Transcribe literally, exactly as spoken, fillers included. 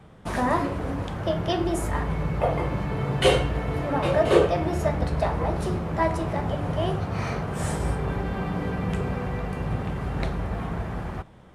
Kak, Keke bisa. Semoga Keke bisa tercapai cita-cita Keke.